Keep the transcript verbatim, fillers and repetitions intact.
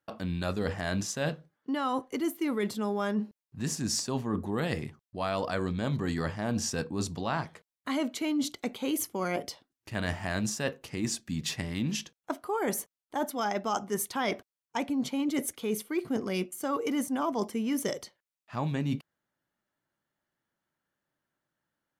Another handset? No, it is the original one. This is silver gray, while I remember your handset was black. I have changed a case for it. Can a handset case be changed? Of course. That's why I bought this type. I can change its case frequently, so it is novel to use it. How many